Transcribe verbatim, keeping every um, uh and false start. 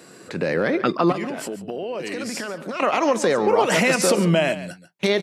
today, right? I, I like beautiful boys. It's going to be kind of, not a, I don't want to say a rough episode. Handsome men. Hand,